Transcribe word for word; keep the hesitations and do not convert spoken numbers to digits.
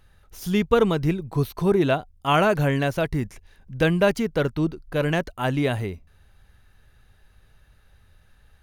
स्लीपरमधील घुसखोरीला आळा घालण्यासाठीच दंडाची तरतूद करण्यात आली आहे.